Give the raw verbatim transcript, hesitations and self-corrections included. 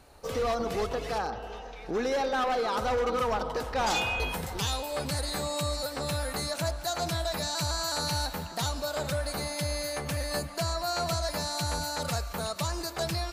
ಅವನು ಬೋಟಕ್ಕ ಉಳಿಯಲ್ಲ ಅವ ಯಾವ್ದ ಹುಡುಗರು ವರ್ತಕ್ಕ ನಾವು ಮೆರೆಯುವುದು ನೋಡಿ ಹತ್ತದ ನಡಗ ಡಾಂಬರ ರೋಡಿಗೆ ಬಿದ್ದವ ಹೊರಗ ರಕ್ತ ಬಂದ